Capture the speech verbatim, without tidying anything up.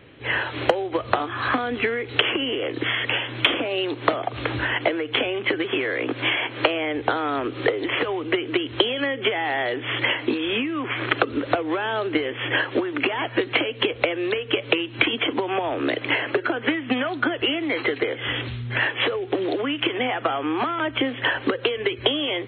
over a hundred kids came up, and they came to the hearing. And um, so the, the energized youth around this, we've got to take it and make it a teachable moment, because there's no good ending to this. So we can have our marches, but in the end,